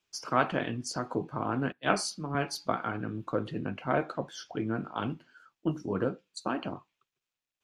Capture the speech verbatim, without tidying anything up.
Damals trat er in Zakopane erstmals bei einem Kontinentalcup-Springen an und wurde Zweiter.